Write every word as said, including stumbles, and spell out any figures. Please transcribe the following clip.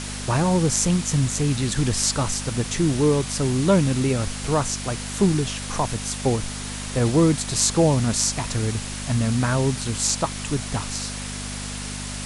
Why all the saints and sages who discussed of the two worlds so learnedly are thrust like foolish prophets forth, their words to scorn are scattered, and their mouths are stopped with dust.